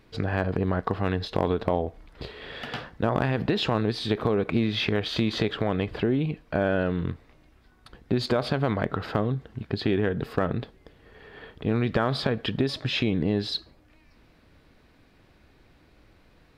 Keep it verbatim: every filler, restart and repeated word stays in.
doesn't have a microphone installed at all. Now I have this one, which is a Kodak EasyShare C six one three. Um, this does have a microphone. You can see it here at the front. The only downside to this machine is